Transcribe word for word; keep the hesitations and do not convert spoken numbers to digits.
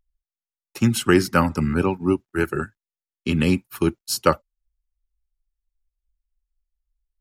Teams race down the Middle Rouge River in eight-foot stock.